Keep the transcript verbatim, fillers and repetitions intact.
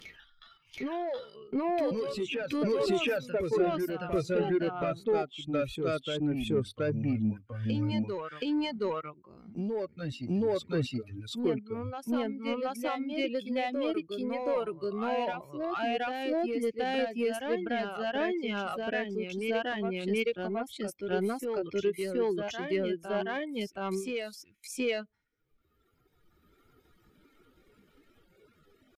Ну, ну, ну сейчас, тут, ну, сейчас пассажиры, пассажиры достаточно, достаточно все стабильно. И недорого. И недорого. Ну, относительно. Ну, относительно. Сколько? Нет, ну, на самом, Нет, деле, ну, на самом деле для Америки недорого, но Аэрофлот, Аэрофлот летает, если брать заранее, заранее, заранее. Америка вообще страна, с которой все лучше делать заранее. Там все, все